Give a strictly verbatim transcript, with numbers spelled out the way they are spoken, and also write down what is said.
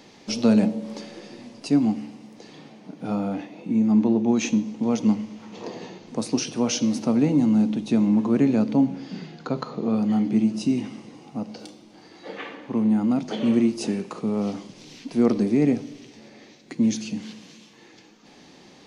Ждали тему, и нам было бы очень важно послушать ваши наставления на эту тему. Мы говорили о том, как нам перейти от уровня анарт неврити к твердой вере, к нишдхе.